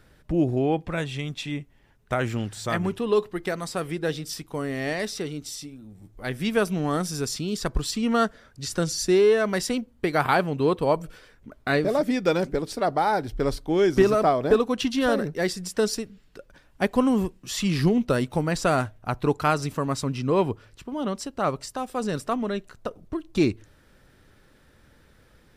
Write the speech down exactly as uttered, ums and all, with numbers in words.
empurrou pra gente tá junto, sabe? É muito louco, porque a nossa vida a gente se conhece, a gente se... aí vive as nuances assim, se aproxima, distancia, mas sem pegar raiva um do outro, óbvio. Aí... Pela vida, né? Pelos trabalhos, pelas coisas Pela... e tal, né? Pelo cotidiano. É. Aí se distancia... Aí quando se junta e começa a, a trocar as informações de novo, tipo, mano, onde você tava? O que você tava fazendo? Você tava morando... Por quê?